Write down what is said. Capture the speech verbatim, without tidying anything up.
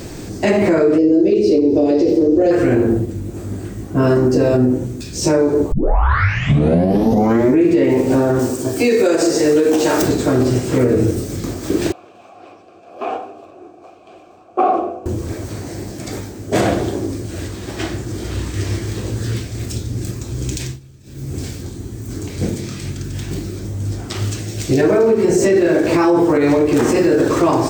echoed in the meeting by different brethren. And um, so, reading um, a few verses in Luke chapter twenty-three. You know, when we consider Calvary and we consider the cross,